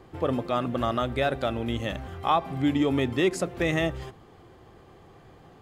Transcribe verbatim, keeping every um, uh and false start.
पर मकान बनाना गैर कानूनी है। आप वीडियो में देख सकते हैं।